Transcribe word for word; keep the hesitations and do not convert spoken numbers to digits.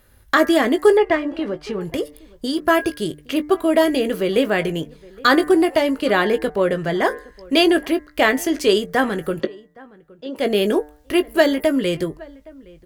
అది అనుకున్న టైంకి వచ్చి ఉంటే ఈపాటికి ట్రిప్ కూడా నేను వెళ్ళేవాడిని. అనుకున్న టైంకి రాలేకపోవడం వల్ల నేను ట్రిప్ క్యాన్సిల్ చేయిద్దామనుకుంటున్నా. ఇంక నేను ట్రిప్ వెళ్ళటం లేదు.